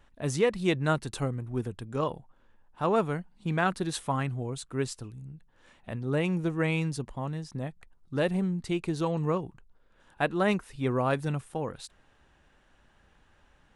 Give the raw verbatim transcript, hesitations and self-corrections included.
As yet he had not determined whither to go. However, he mounted his fine horse Gristeling, and laying the reins upon his neck, let him take his own road. At length he arrived in a forest.